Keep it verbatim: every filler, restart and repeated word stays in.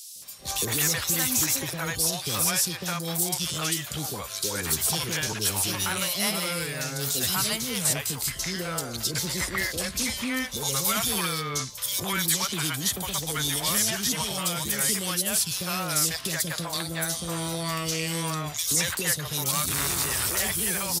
Eh bien, merci, c'est ta réponse. Ouais, c'était un bon mot, tu travaillais tout, quoi. Ouais, c'est très bien. Arrête. Un petit cul, là. Un petit cul. Bon, bah voilà pour le problème du mois. Je te dis pour ton problème du mois. Merci pour ton témoignage. Merci à quatre-vingts. Merci à quatre-vingts.